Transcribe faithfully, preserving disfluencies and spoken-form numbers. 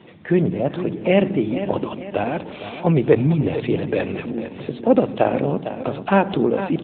könyvet, hogy erdélyi adattár, amiben mindenféle benne volt. Az adattárra az A-tól az